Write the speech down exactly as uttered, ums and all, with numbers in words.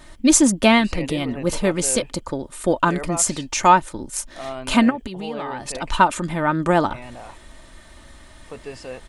Missus Gamp again, with her receptacle for unconsidered trifles, cannot be realised apart from her umbrella.